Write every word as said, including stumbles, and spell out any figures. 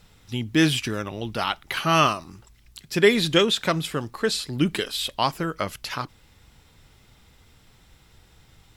biz journal dot com. Today's dose comes from Chris Lucas, author of Top